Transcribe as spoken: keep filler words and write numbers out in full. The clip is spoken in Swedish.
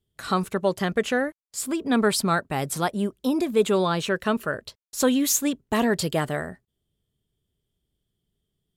Comfortable temperature? Sleep Number smart beds let you individualize your comfort, so you sleep better together.